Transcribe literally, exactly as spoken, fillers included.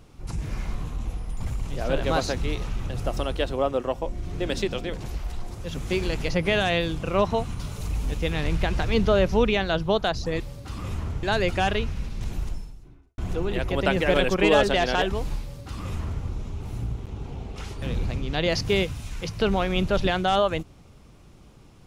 Y a ver además, qué pasa aquí, en esta zona aquí asegurando el rojo. Dime, Sitos, dime. Es un Piglet que se queda el rojo. Que tiene el encantamiento de furia en las botas. El, la de carry. Double que tienes que recurrir al de a salvo. La sanguinaria es que estos movimientos le han dado